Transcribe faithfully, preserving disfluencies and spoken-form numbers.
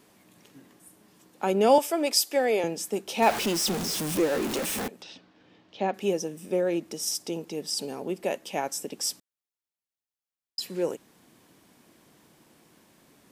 I know from experience that cat pee smells very different. Cat pee has a very distinctive smell. We've got cats that experience really